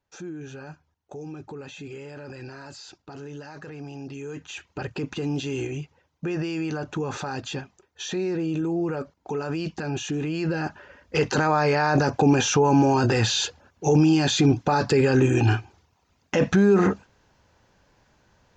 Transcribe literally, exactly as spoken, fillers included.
Fusa, come con la scighera de nas, per le lacrime in di occhi perché piangevi, vedevi la tua faccia, seri l'ura con la vita insurida e travagliata come sommo adesso, o mia simpatica luna. Eppur